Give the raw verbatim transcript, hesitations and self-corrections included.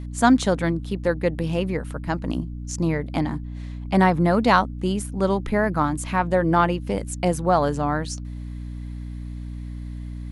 Some children keep their good behavior for company," sneered Enna, "and I've no doubt these little paragons have their naughty fits as well as ours."